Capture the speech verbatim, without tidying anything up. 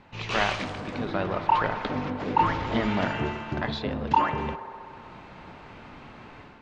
trap because I left trap in there. Actually, I like it.